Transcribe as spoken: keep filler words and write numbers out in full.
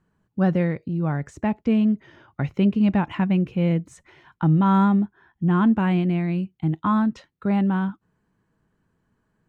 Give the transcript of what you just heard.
Whether you are expecting or thinking about having kids, a mom, non-binary, an aunt, grandma,